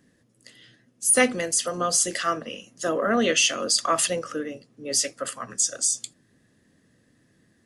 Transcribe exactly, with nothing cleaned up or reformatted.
Segments were mostly comedy, though earlier shows often including music performances.